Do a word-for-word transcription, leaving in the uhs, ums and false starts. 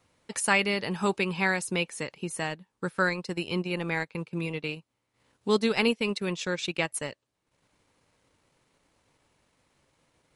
Excited and hoping Harris makes it, he said, referring to the Indian American community. We'll do anything to ensure she gets it.